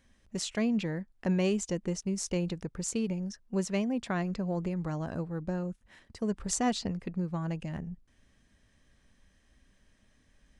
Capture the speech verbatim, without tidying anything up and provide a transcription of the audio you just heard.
The stranger, amazed at this new stage of the proceedings, was vainly trying to hold the umbrella over both, till the procession could move on again.